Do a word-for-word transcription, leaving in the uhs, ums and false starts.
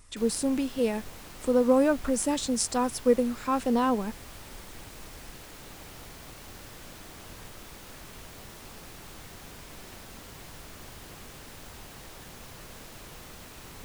will soon be here, for the royal procession starts within half an hour.